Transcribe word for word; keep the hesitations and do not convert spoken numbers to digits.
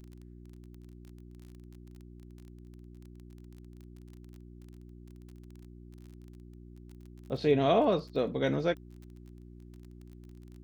O si no, o- porque no sé.